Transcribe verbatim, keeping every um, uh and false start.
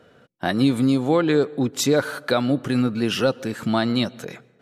Они в неволе у тех, кому принадлежат их монеты.